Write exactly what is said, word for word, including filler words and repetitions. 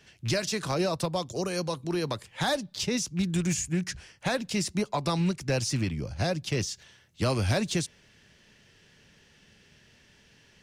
Gerçek hayata bak, oraya bak, buraya bak. Herkes bir dürüstlük, herkes bir adamlık dersi veriyor. Herkes. Ya herkes...